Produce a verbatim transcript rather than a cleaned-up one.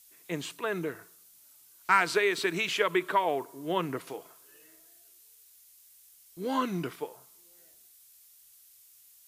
in splendor. Isaiah said, he shall be called Wonderful. Wonderful.